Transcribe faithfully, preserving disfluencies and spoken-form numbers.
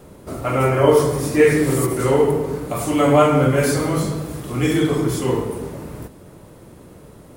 ανανεώσει τη σχέση με τον Θεό, αφού λαμβάνουμε μέσα μας τον ίδιο τον Χριστό.